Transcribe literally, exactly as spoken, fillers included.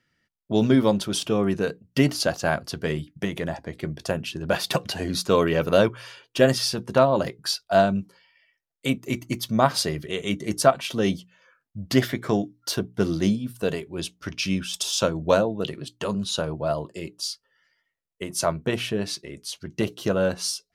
We'll move on to a story that did set out to be big and epic and potentially the best Doctor Who story ever, though. Genesis of the Daleks. Um, it, it, it's massive. It, it, it's actually difficult to believe that it was produced so well, that it was done so well. It's it's ambitious. It's ridiculous.